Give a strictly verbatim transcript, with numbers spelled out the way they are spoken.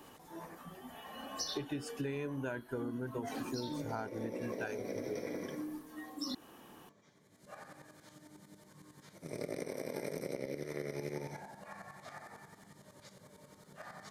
It is claimed that government officials had little time to wait.